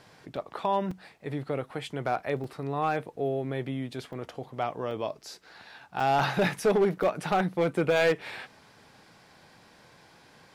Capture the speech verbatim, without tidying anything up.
dot com if you've got a question about Ableton Live, or maybe you just want to talk about robots. Uh, that's all we've got time for today.